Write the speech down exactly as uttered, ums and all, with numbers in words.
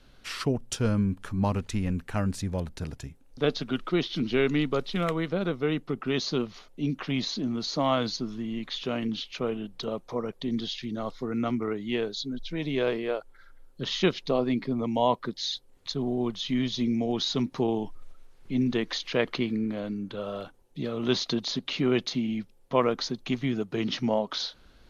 short-term commodity and currency volatility? That's a good question, Jeremy. But, you know, we've had a very progressive increase in the size of the exchange-traded uh, product industry now for a number of years. And it's really a, uh, a shift, I think, in the markets towards using more simple index tracking and, uh, you know, listed security products that give you the benchmarks